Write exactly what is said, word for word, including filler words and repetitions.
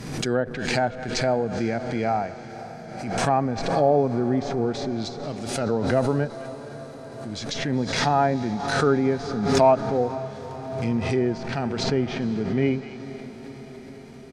Director Kash Patel of the F B I. He promised all of the resources of the federal government. He was extremely kind and courteous and thoughtful in his conversation with me.